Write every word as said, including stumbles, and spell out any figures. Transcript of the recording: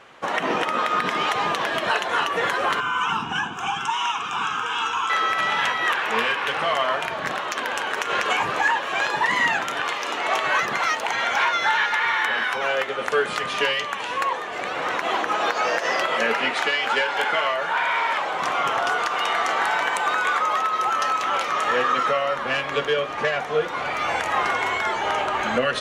Hit the car. Red flag in the first exchange. As the exchange hit the car. Hit the car, Vanderbilt Catholic. North